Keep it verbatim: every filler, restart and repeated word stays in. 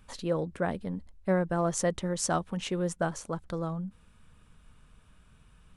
"The old dragon," Arabella said to herself when she was thus left alone.